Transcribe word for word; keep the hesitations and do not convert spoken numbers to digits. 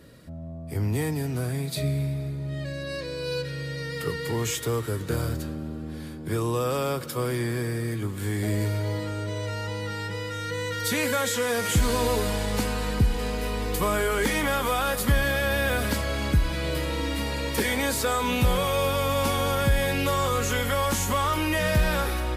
И мне не найти тот путь, что когда-то вела к твоей любви. Тихо шепчу твое имя во тьме. Ты не со мной, но живешь во мне.